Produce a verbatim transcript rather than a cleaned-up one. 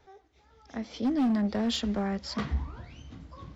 афина иногда ошибается